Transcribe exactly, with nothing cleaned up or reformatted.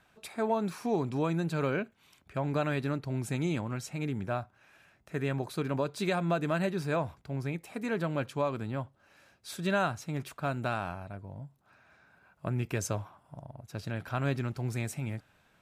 퇴원 후 누워있는 저를 병간호해주는 동생이 오늘 생일입니다. 테디의 목소리로 멋지게 한마디만 해주세요. 동생이 테디를 정말 좋아하거든요. 수진아 생일 축하한다 라고 언니께서 어, 자신을 간호해주는 동생의 생일